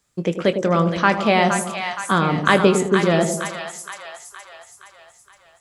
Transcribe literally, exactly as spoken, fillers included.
they clicked the wrong podcast. Um, I basically just